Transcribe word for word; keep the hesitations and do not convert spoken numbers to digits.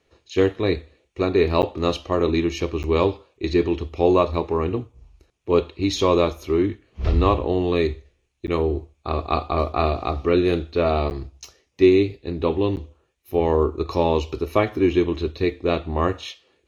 Certainly, plenty of help, and that's part of leadership as well. He's able to pull that help around him. But he saw that through, and not only, you know, a, a, a, a brilliant um, day in Dublin for the cause, but the fact that he was able to take that march